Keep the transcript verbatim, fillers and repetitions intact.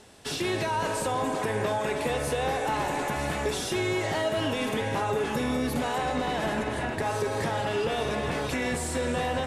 She got something gonna catch her eye. If she ever leaves me, I would lose my mind. Got the kind of loving, kissing and a